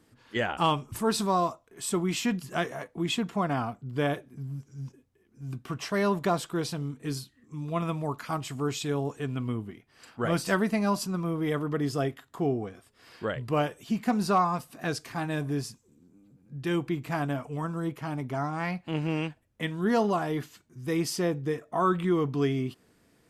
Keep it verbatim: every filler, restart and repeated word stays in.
Yeah. Um, first of all, so we should I, I, we should point out that th- the portrayal of Gus Grissom is one of the more controversial in the movie. Right. Most everything else in the movie, everybody's like cool with. Right. But he comes off as kind of this dopey, kind of ornery kind of guy. Mm-hmm. In real life, they said that arguably